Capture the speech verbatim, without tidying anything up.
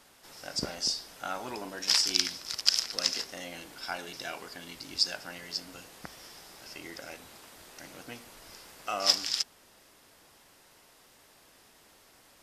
That's nice. A uh, little emergency blanket thing. I highly doubt we're going to need to use that for any reason, but I figured I'd bring it with me. Um,